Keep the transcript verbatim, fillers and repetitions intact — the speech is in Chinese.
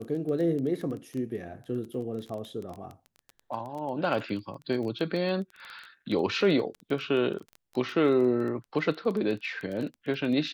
跟国内没什么区别，就是中国的超市的话。哦，那还挺好。对，我这边有是有，就是不是不是特别的全，就是你